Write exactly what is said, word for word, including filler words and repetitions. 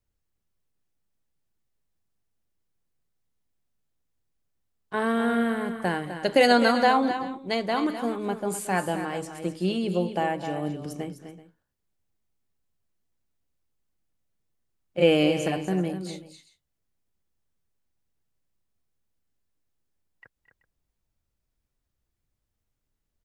Ah, tá. Então, querendo ou não, dá um, né, dá uma, can- uma cansada a mais, que você tem que ir e voltar de ônibus, né? É, exatamente.